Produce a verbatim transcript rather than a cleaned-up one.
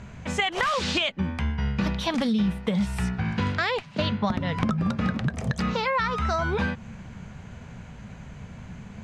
Said no kitten. I can't believe this. I hate water. Here I come.